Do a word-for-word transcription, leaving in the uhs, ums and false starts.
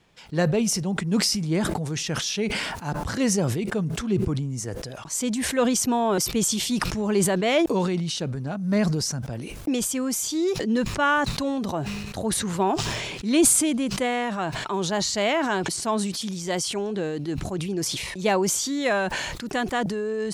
L'abeille, c'est donc une auxiliaire qu'on veut chercher à préserver comme tous les pollinisateurs. C'est du fleurissement spécifique pour les abeilles. Aurélie Chabenat, maire de Saint-Palais. Mais c'est aussi ne pas tondre trop souvent, laisser des terres en jachère sans utilisation de, de produits nocifs. Il y a aussi euh, tout un tas de